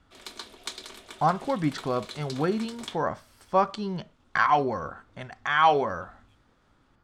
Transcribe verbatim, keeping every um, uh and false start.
Encore Beach Club and waiting for a fucking hour. An hour.